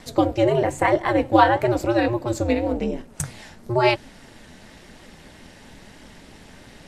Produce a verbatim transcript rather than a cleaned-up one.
contienen la sal adecuada que nosotros debemos consumir en un día. Bueno.